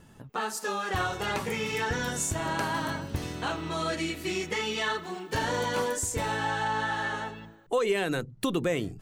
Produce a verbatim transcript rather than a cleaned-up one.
Pastoral da Criança, amor e vida em abundância. Oi, Ana, tudo bem?